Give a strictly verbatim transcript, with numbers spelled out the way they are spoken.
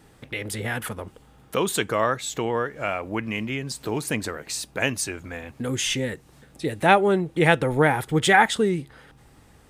names he had for them. Those cigar store uh, wooden Indians, those things are expensive, man. No shit. So yeah, that one, you had the raft, which actually,